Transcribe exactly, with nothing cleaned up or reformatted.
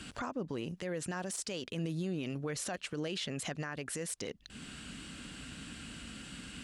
Probably there is not a state in the Union where such relations have not existed.